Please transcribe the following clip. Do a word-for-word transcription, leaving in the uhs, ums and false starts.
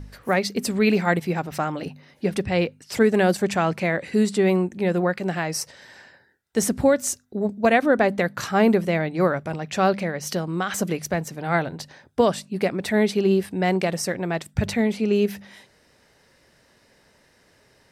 right? It's really hard if you have a family. You have to pay through the nose for childcare. Who's doing, you know, the work in the house? The supports, whatever about, they're kind of there in Europe, and like childcare is still massively expensive in Ireland. But you get maternity leave, men get a certain amount of paternity leave.